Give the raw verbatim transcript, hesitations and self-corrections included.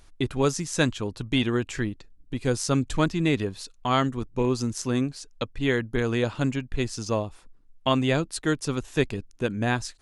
It was essential to beat a retreat, because some twenty natives, armed with bows and slings, appeared barely a hundred paces off, on the outskirts of a thicket that masked